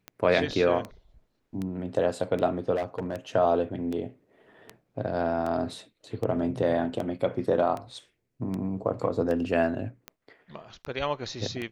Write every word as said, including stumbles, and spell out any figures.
Poi Sì, sì. anch'io mm, mi interessa quell'ambito là commerciale, quindi eh, sì, sicuramente anche a me capiterà s- mm, qualcosa del genere. Ma speriamo che si, Sì. si